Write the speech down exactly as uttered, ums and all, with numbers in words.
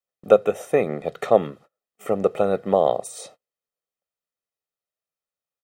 that the thing had come from the planet Mars.